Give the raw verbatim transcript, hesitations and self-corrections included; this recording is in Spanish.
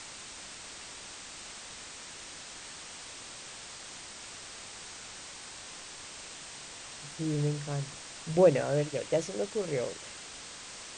Sí, me encanta. Bueno, a ver, ya, ya se me ocurrió una.